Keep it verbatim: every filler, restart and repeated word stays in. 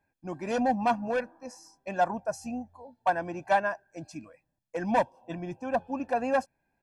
No queremos más muertes en la Ruta cinco Panamericana en Chiloé. El M O P, el Ministerio de Obras Públicas, debe